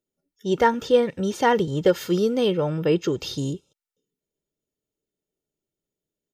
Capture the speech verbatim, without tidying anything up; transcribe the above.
以当天弥撒礼仪的福音内容为主题。